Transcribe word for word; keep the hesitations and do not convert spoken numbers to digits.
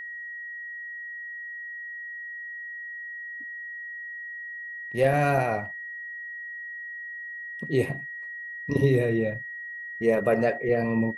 Ya, iya, iya, iya. Ya banyak yang